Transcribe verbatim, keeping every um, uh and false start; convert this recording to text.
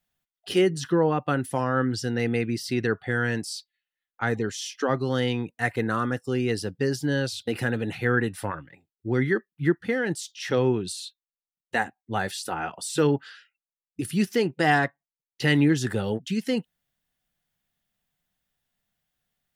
kids grow up on farms and they maybe see their parents either struggling economically as a business, they kind of inherited farming, where your your parents chose that lifestyle. So if you think back ten years ago, do you think